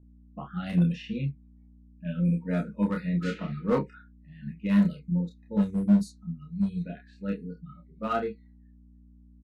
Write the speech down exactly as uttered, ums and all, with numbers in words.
behind the machine, and I'm going to grab an overhand grip on the rope. And again, like most pulling movements, I'm going to lean back slightly with my upper body,